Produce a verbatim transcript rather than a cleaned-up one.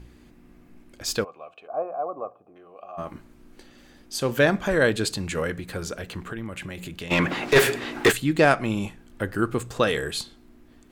I still would love to. I, I would love to do... Um, so Vampire I just enjoy because I can pretty much make a game. If if you got me a group of players